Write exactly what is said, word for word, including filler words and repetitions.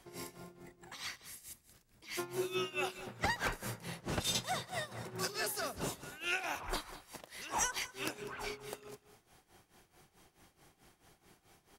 Alyssa!